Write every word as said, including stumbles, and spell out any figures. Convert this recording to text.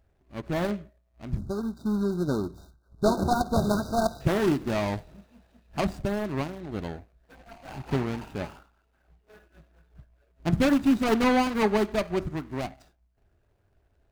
Okay? I'm thirty-two years of age. Don't clap, don't not clap. There you go. House band, Ryan Little. Cool inset. I'm thirty-two, so I no longer wake up with regret.